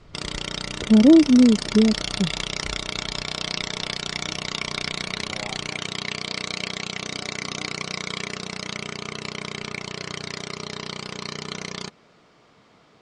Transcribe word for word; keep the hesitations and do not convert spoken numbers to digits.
Творожные кексы.